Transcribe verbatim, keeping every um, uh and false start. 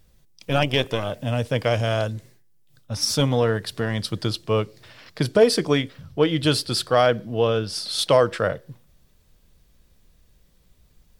And I get that. And I think I had a similar experience with this book. Because basically what you just described was Star Trek.